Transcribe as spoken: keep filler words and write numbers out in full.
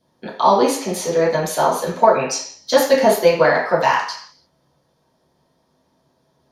and always consider themselves important just because they wear a cravat.